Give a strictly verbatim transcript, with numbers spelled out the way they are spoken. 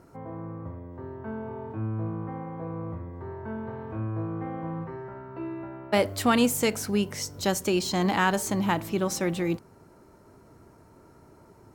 At twenty-six weeks gestation, Addison had fetal surgery.